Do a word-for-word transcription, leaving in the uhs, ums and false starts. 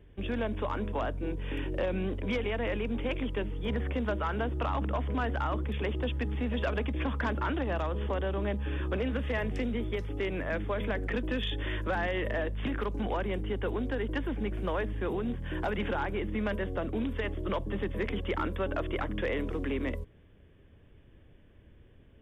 Schülern zu antworten. Ähm, wir Lehrer erleben täglich, dass jedes Kind was anderes braucht, oftmals auch geschlechterspezifisch, aber da gibt es noch ganz andere Herausforderungen. Und insofern finde ich jetzt den äh, Vorschlag kritisch, weil äh, zielgruppenorientierter Unterricht, das ist nichts Neues für uns, aber die Frage ist, wie man das dann umsetzt und ob das jetzt wirklich die Antwort auf die aktuellen Probleme ist.